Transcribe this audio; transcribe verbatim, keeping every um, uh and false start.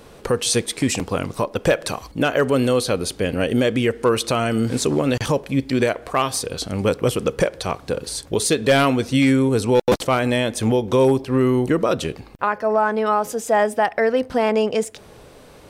purchase execution plan. We call it the pep talk. Not everyone knows how to spend, right? It might be your first time, and so we want to help you through that process, and that's what the pep talk does. We'll sit down with you as well as finance, and we'll go through your budget. Akalanu also says that early planning is